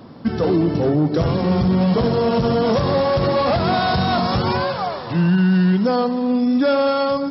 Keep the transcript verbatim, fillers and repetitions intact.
到無感，如能讓